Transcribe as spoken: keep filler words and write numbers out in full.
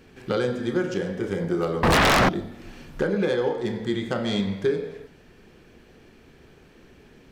La lente divergente tende ad allontanarli. Galileo empiricamente